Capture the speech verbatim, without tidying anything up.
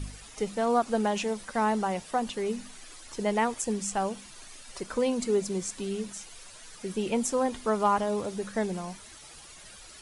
to fill up the measure of crime by effrontery, to denounce himself, to cling to his misdeeds, is the insolent bravado of the criminal.